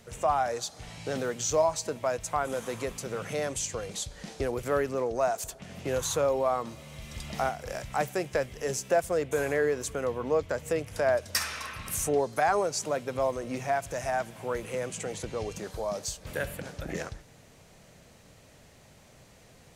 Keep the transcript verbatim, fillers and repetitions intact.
their thighs, then they're exhausted by the time that they get to their hamstrings, you know, with very little left. You know, so um, I, I think that it's definitely been an area that's been overlooked. I think that for balanced leg development, you have to have great hamstrings to go with your quads. Definitely. Yeah.